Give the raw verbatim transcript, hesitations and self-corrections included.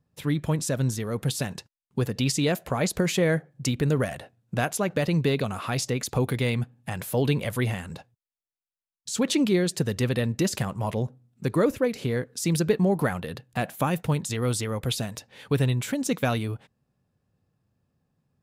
three point seven zero percent, with a D C F price per share deep in the red. That's like betting big on a high-stakes poker game and folding every hand. Switching gears to the dividend discount model, the growth rate here seems a bit more grounded at five point zero zero percent, with an intrinsic value